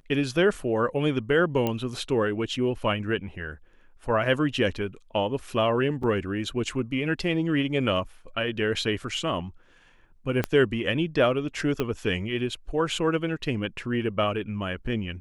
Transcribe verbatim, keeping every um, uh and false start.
It is therefore only the bare bones of the story which you will find written here, for I have rejected all the flowery embroideries which would be entertaining reading enough, I dare say, for some. But if there be any doubt of the truth of a thing, it is poor sort of entertainment to read about it in my opinion.